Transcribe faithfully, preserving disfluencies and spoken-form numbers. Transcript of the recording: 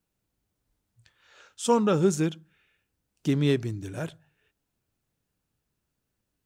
Sonra Hızır gemiye bindiler.